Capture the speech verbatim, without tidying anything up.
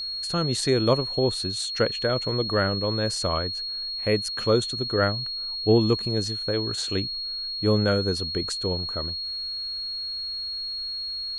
This time you see a lot of horses stretched out on the ground on their sides, heads close to the ground, all looking as if they were asleep. You'll know there's a big storm coming.